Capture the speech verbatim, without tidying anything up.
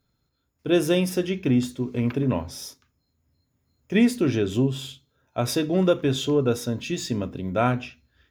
Presença de Cristo entre nós. Cristo Jesus, a segunda pessoa da Santíssima Trindade,